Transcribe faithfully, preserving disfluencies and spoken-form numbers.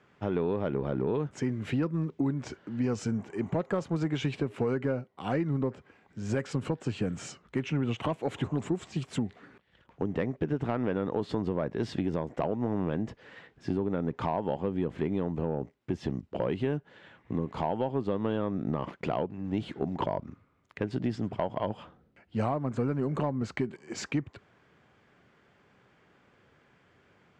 Hallo, hallo, hallo. zehnten vierten und wir sind im Podcast Musikgeschichte Folge hundertsechsundvierzig, Jens. Geht schon wieder straff auf die hundertfünfzig zu. Und denkt bitte dran, wenn dann Ostern soweit ist, wie gesagt, dauert noch einen Moment, ist die sogenannte Karwoche. Wir pflegen ja ein bisschen Bräuche. Und eine Karwoche soll man ja nach Glauben nicht umgraben. Kennst du diesen Brauch auch? Ja, man soll ja nicht umgraben. Es gibt, es gibt